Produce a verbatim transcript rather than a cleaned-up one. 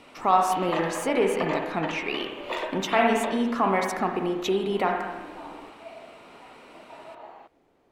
across major cities in the country. And Chinese e-commerce company J D dot